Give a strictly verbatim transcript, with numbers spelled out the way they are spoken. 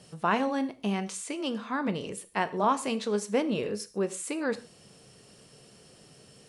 violin and singing harmonies at Los Angeles venues with singers